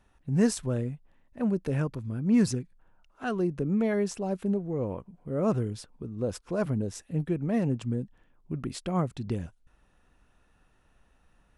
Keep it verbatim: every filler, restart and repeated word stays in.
In this way, and with the help of my music, I lead the merriest life in the world, where others, with less cleverness and good management, would be starved to death.